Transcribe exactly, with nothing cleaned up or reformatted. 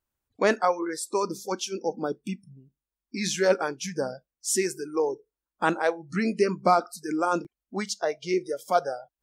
when I will restore the fortune of my people, Israel and Judah, says the Lord, and I will bring them back to the land which I gave their father,